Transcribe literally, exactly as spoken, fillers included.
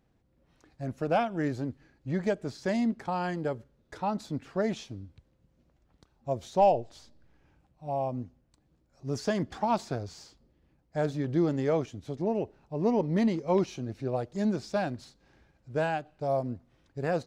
And for that reason, you get the same kind of concentration of salts, um, the same process as you do in the ocean. So it's a little, a little mini ocean, if you like, in the sense that um, it has